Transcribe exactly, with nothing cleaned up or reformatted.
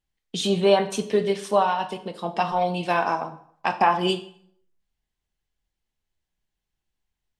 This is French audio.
J'y vais un petit peu des fois avec mes grands-parents, on y va à, à Paris.